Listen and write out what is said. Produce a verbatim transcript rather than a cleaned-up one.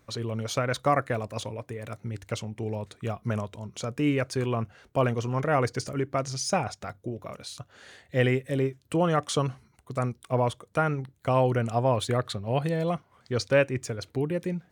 silloin, jos sä edes karkealla tasolla tiedät, mitkä sun tulot ja menot on. Sä tiedät silloin, paljonko sun on realistista ylipäätänsä säästää kuukaudessa. Eli, eli tuon jakson, tämän, avaus, tämän kauden avausjakson ohjeilla, jos teet itsellesi budjetin